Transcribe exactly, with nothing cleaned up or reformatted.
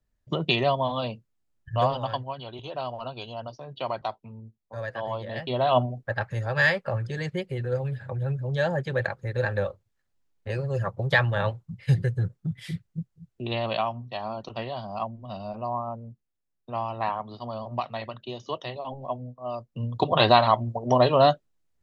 giữa kỳ đâu ông ơi. Đúng Nó nó rồi. không có nhiều lý thuyết đâu, mà nó kiểu như là nó sẽ cho bài tập Mà bài tập thì rồi này dễ, kia đấy ông. bài tập thì thoải mái, còn chứ lý thuyết thì tôi không không không, không nhớ thôi, chứ bài tập thì tôi làm được, kiểu tôi học cũng chăm mà ông. Ghê vậy ông, trời ơi tôi thấy là ông hả, lo lo làm rồi xong rồi ông bận này bận kia suốt thế, ông ông ờ, cũng có thời gian học một môn đấy luôn á.